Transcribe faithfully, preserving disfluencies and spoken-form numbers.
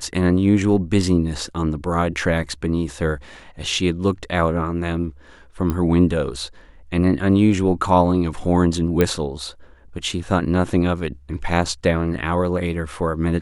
and unusual busyness on the broad tracks beneath her as she had looked out on them from her windows, and an unusual calling of horns and whistles, but she thought nothing of it and passed down an hour later for a meditation.